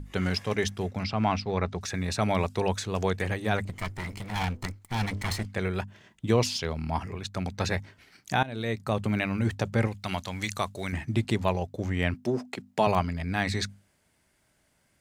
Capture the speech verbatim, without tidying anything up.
syrjimättömyys todistuu, kun saman suorituksen ja samoilla tuloksilla voi tehdä jälkikäteenkin äänen käsittelyllä, jos se on mahdollista, mutta se äänen leikkautuminen on yhtä peruuttamaton vika kuin digivalokuvien puhkipalaminen. Näin siis